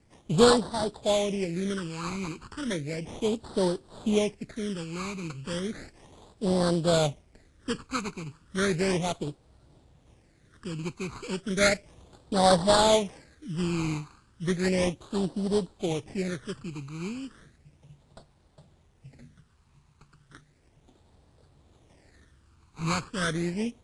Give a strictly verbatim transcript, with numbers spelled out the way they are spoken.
Very high quality aluminum ring, and it's kind of a wedge shape, so it seals between the lid and the base, and uh, fits perfectly. Very, very happy. Good to get this opened up. Now I have the Bigger Egg preheated for two hundred fifty degrees. And that's that easy.